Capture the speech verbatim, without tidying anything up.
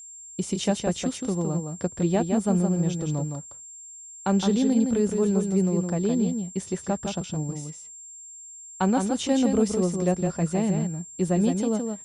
И сейчас почувствовала, как приятно заныло между ног. Анжелина непроизвольно сдвинула колени и слегка пошатнулась. Она случайно бросила взгляд на хозяина и заметила,